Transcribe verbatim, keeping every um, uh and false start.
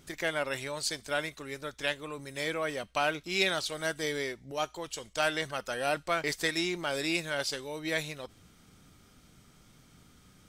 en la región central, incluyendo el Triángulo Minero, Ayapal y en las zonas de Buaco, Chontales, Matagalpa, Estelí, Madrid, Nueva Segovia, Jinotega.